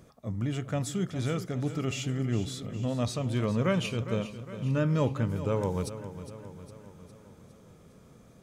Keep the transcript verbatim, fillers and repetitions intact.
Ближе к концу Экклезиаст как будто расшевелился. Но на самом деле он и раньше это намеками давал.